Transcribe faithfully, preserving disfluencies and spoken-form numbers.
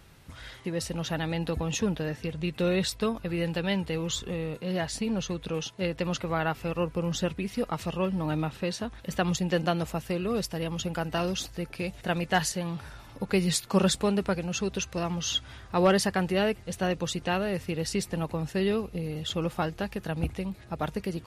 tivese no saneamento conxunto. É dicir, dito isto, evidentemente os, eh, é así, nosotros eh, temos que pagar a Ferrol por un servicio, a Ferrol non é Mafesa, estamos intentando facelo, estaríamos encantados de que tramitasen o que lles corresponde para que nosotros podamos aboar esa cantidade que está depositada, é dicir, existe no Concello, eh, solo falta que tramiten a parte que lle